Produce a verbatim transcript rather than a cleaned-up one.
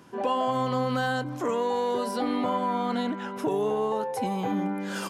Born on that frozen morning, fourteen.